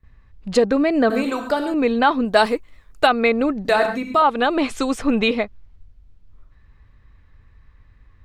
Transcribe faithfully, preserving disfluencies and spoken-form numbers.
ਜਦੋਂ ਮੈਂ ਨਵੇਂ ਲੋਕਾਂ ਨੂੰ ਮਿਲਣਾ ਹੁੰਦਾ ਹੈ ਤਾਂ ਮੈਨੂੰ ਡਰ ਦੀ ਭਾਵਨਾ ਮਹਿਸੂਸ ਹੁੰਦੀ ਹੈ।